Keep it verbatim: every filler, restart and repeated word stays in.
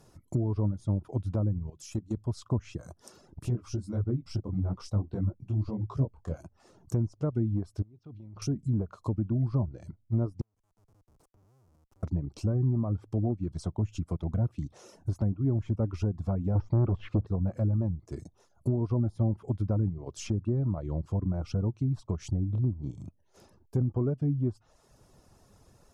Ułożone są w oddaleniu od siebie po skosie. Pierwszy z lewej przypomina kształtem dużą kropkę. Ten z prawej jest nieco większy i lekko wydłużony. Na czarnym tle, niemal w połowie wysokości fotografii, znajdują się także dwa jasno rozświetlone elementy. Ułożone są w oddaleniu od siebie, mają formę szerokiej, skośnej linii. Ten po lewej jest